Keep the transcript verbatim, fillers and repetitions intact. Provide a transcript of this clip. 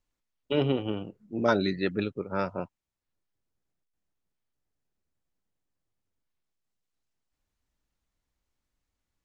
हम्म हम्म हम्म, मान लीजिए बिल्कुल, हाँ हाँ।